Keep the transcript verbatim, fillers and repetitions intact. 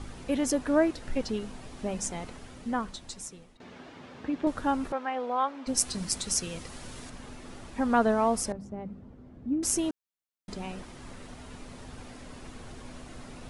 "It is a great pity," they said, "not to see it. People come from a long distance to see it." Her mother also said, "You seem day."